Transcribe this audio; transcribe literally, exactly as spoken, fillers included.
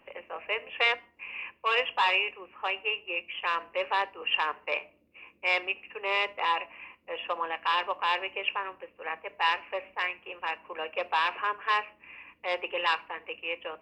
اضافه میشه. بارش برای روزهای یک شنبه و دوشنبه میتونه در شمال غرب و غرب کشورمون به صورت برف سنگین و کولاک برف هم هست. دیگه لغزندگی